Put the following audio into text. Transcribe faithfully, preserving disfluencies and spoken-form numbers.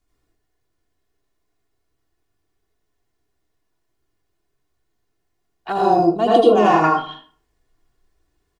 Ờ, nói chung là